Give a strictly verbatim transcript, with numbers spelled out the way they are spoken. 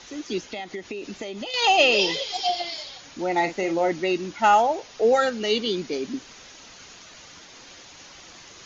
You stamp your feet and say, nay, when I say Lord Baden-Powell or Lady Baden.